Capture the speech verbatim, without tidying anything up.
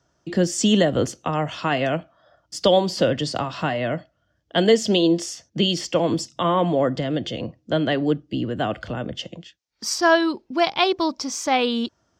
because sea levels are higher, storm surges are higher, and this means these storms are more damaging than they would be without climate change. So we're able to say